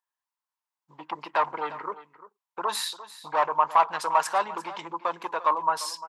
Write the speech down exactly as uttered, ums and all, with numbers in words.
bikin kita brain rot, terus nggak ada manfaatnya sama sekali bagi kehidupan kita kalau Mas